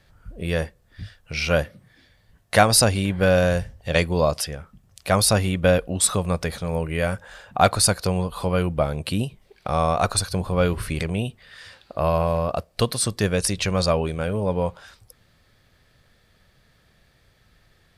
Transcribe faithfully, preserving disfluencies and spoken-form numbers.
je, že kam sa hýbe regulácia, kam sa hýbe úschovná technológia, ako sa k tomu chovajú banky, ako sa k tomu chovajú firmy. A toto sú tie veci, čo ma zaujímajú, lebo